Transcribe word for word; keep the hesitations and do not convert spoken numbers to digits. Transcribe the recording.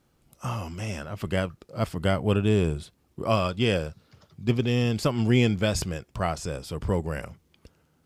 Oh man, I forgot. I forgot what it is. Uh, yeah, dividend, something reinvestment process or program.